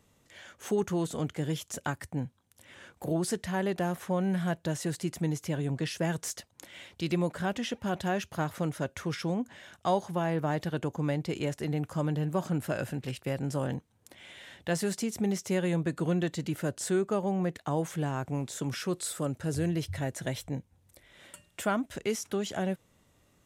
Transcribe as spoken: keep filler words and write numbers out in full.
Fotos und Gerichtsakten. Große Teile davon hat das Justizministerium geschwärzt. Die Demokratische Partei sprach von Vertuschung, auch weil weitere Dokumente erst in den kommenden Wochen veröffentlicht werden sollen. Das Justizministerium begründete die Verzögerung mit Auflagen zum Schutz von Persönlichkeitsrechten. Trump ist durch eine